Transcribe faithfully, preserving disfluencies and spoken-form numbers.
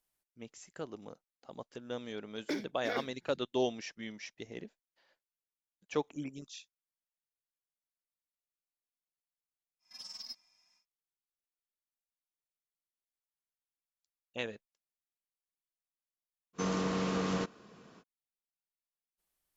Meksikalı mı? Tam hatırlamıyorum özünde. Bayağı Amerika'da doğmuş büyümüş bir herif. Çok ilginç. Evet.